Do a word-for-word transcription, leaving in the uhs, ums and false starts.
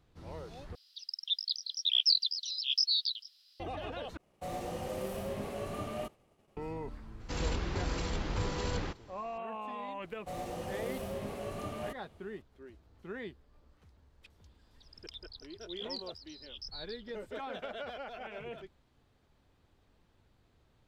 Oh, the eight. I got three. Three. Three. we we almost beat him. I didn't get stunned.